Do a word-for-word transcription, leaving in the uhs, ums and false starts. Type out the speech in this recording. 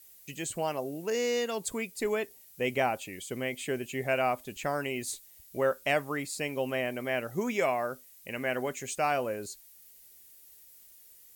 If you just want a little tweak to it, they got you. So make sure that you head off to Charney's, where every single man, no matter who you are, and no matter what your style is,